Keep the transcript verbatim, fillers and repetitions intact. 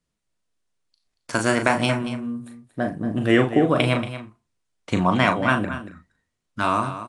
Thật ra thì bạn em bạn bạn người yêu cũ của em thì món nào cũng ăn được. Đó.